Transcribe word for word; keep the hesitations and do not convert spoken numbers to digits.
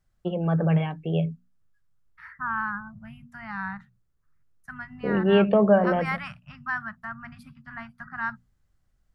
की हिम्मत बढ़ जाती है। हाँ वही तो यार, समझ नहीं तो आ रहा। ये तो अब गलत यार है। ए- एक बार बता, मनीषा की तो लाइफ तो खराब